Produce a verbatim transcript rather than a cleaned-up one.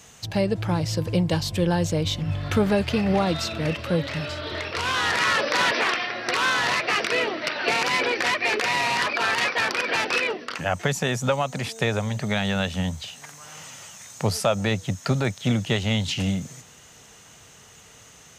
pay the price of industrialization, provoking widespread protest. Rapaz, isso dá uma tristeza muito grande na gente, por saber que tudo aquilo que a gente